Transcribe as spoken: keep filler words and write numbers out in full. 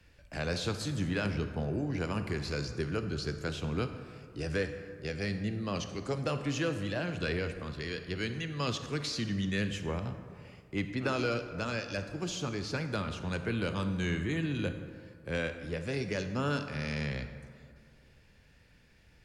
À la sortie du village de Pont-Rouge, avant que ça se développe de cette façon-là, il y avait, il y avait une immense croix, comme dans plusieurs villages d'ailleurs, je pense. Il y avait une immense croix qui s'illuminait le soir. Et puis dans, le, dans la, la trois soixante-cinq, dans ce qu'on appelle le rang de Neuville, euh, il y avait également un...